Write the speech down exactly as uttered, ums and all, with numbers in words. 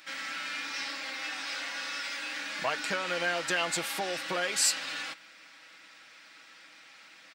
Mike Kerner now down to fourth place.